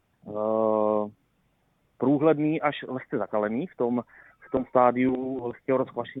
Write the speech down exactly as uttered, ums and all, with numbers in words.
průhledný až lehce zakalený v tom, v tom stádiu lehkého rozkvašení.